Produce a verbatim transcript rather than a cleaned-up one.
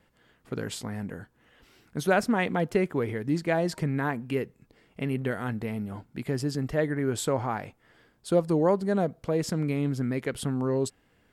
for their slander. And so that's my, my takeaway here. These guys cannot get any dirt on Daniel because his integrity was so high. So if the world's going to play some games and make up some rules,